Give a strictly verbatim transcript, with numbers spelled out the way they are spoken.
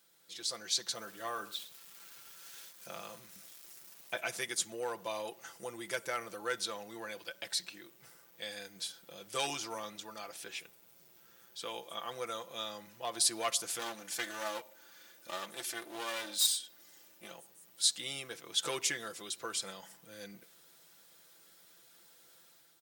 It's just under six hundred yards. Um, I, I think it's more about when we got down into the red zone, we weren't able to execute, and uh, those runs were not efficient. So uh, I'm going to um, obviously watch the film and figure out um, if it was, you know, scheme, if it was coaching, or if it was personnel. And